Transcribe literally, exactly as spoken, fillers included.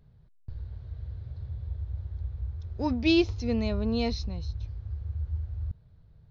Убийственная внешность.